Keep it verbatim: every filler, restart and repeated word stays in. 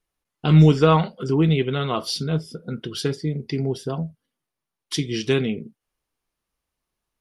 Ammud-a d win yebnan ɣef snat n tewsatin timuta d tigejdanin.